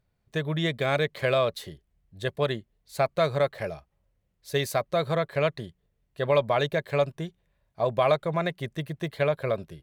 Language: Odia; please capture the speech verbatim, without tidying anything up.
କେତେଗୁଡ଼ିଏ ଗାଁରେ ଖେଳ ଅଛି, ଯେପରି, ସାତଘର ଖେଳ । ସେଇ ସାତଘର ଖେଳଟି କେବଳ ବାଳିକା ଖେଳନ୍ତି ଆଉ ବାଳକମାନେ କିତିକିତି ଖେଳ ଖେଳନ୍ତି ।